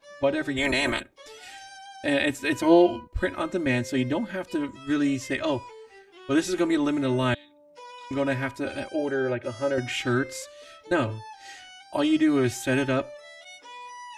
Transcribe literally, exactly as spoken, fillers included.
whatever you name it. And it's it's all print on demand, so you don't have to really say, oh, well, this is going to be a limited line. I'm going to have to order like a hundred shirts. No. All you do is set it up,